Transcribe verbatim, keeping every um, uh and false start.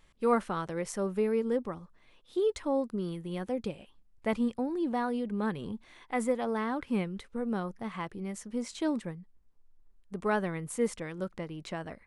Your father is so very liberal. He told me the other day that he only valued money as it allowed him to promote the happiness of his children." The brother and sister looked at each other.